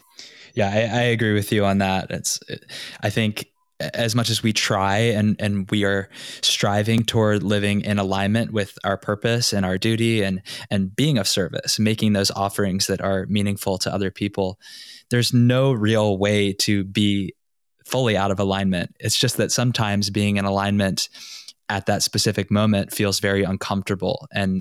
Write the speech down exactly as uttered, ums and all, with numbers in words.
Yeah, I, I agree with you on that. It's, it, I think as much as we try and, and we are striving toward living in alignment with our purpose and our duty and, and being of service, making those offerings that are meaningful to other people, there's no real way to be fully out of alignment. It's just that sometimes being in alignment at that specific moment feels very uncomfortable. And